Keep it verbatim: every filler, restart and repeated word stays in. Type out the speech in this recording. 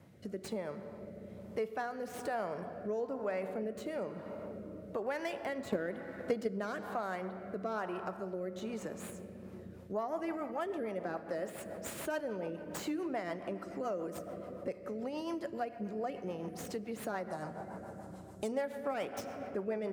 to the tomb. They found the stone rolled away from the tomb. But when they entered, they did not find the body of the Lord Jesus. While they were wondering about this, suddenly two men in clothes that gleamed like lightning stood beside them. In their fright, the women